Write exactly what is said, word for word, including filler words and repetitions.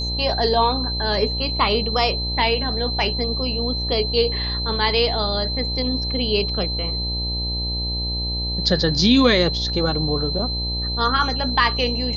इसके अलोंग इसके side by side हम लोग पाइथन को यूज करके हमारे सिस्टम्स क्रिएट करते हैं। अच्छा अच्छा, जी यू आई एप्स के बारे में बोल रहे हो क्या? हाँ हाँ, मतलब बैक एंड